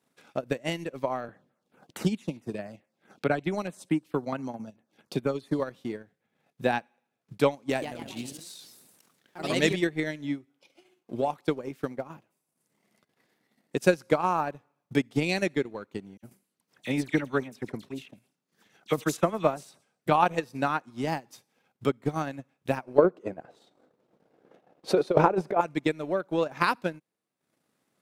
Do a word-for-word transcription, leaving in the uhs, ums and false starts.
uh, the end of our teaching today, but I do want to speak for one moment to those who are here that don't yet yeah, know yeah, Jesus. Jesus. Or maybe, maybe you're here and you walked away from God. It says God began a good work in you, and he's going to bring it to completion. But for some of us, God has not yet begun that work in us. So, so how does God begin the work? Well, it happens